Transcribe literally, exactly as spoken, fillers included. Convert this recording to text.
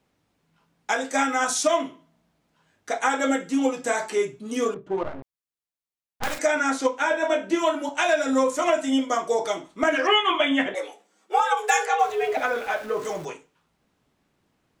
alkana son ka adama dingol take niol poran alkana son adama dingol mu alala lo famati nyimban ko kan mal'un man yahdemu molum daka mo men ka alal lo fam boy